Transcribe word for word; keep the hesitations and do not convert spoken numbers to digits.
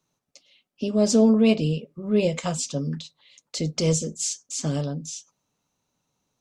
He was already reaccustomed to Desert's silence.